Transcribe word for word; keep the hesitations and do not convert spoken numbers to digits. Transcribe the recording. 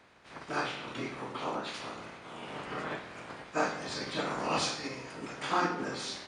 National Negro College Fund. That is a generosity and the kindness